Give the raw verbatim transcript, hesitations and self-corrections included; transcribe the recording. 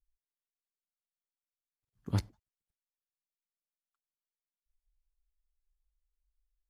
Bas-